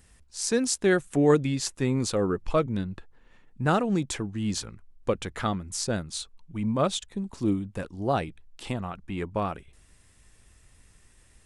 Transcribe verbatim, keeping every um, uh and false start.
Since therefore these things are repugnant, not only to reason, but to common sense, we must conclude that light cannot be a body.